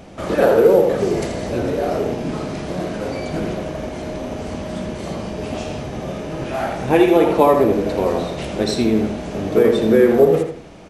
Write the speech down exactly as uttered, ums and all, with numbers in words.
Yeah, they're all cool. And they are. How do you like carbon guitars? I see you. Very, very wonderful.